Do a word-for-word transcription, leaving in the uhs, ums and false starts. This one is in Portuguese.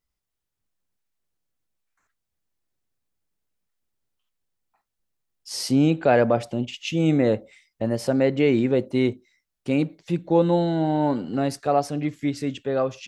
Sim, cara, é bastante time, é, é nessa média aí, vai ter quem ficou no, na escalação difícil aí de pegar os